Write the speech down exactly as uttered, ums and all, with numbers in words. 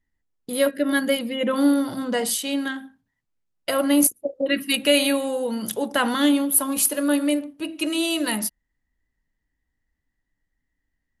E eu que mandei vir um, um da China. Eu nem sequer verifiquei o, o tamanho, são extremamente pequeninas.